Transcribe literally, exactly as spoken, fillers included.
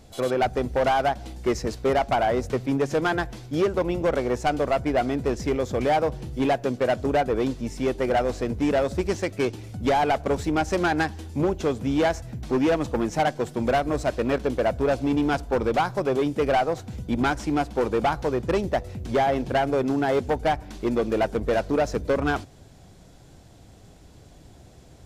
de la temporada que se espera para este fin de semana, y el domingo regresando rápidamente el cielo soleado y la temperatura de veintisiete grados centígrados. Fíjese que ya la próxima semana, muchos días, pudiéramos comenzar a acostumbrarnos a tener temperaturas mínimas por debajo de veinte grados y máximas por debajo de treinta, ya entrando en una época en donde la temperatura se torna